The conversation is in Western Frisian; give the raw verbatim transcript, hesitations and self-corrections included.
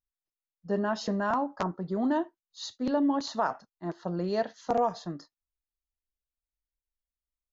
De nasjonaal kampioene spile mei swart en ferlear ferrassend.